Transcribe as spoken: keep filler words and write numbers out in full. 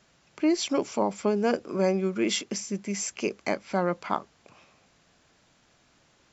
please look for Fernand when you reach Cityscape at Farrer Park